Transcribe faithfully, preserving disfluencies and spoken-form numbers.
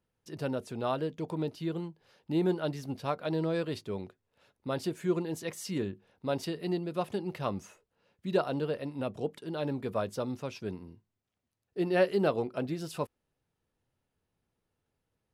Internationale dokumentieren, nehmen an diesem Tag eine neue Richtung. Manche führen ins Exil, manche in den bewaffneten Kampf. Wieder andere enden abrupt in einem gewaltsamen Verschwinden. In Erinnerung an dieses Verfahren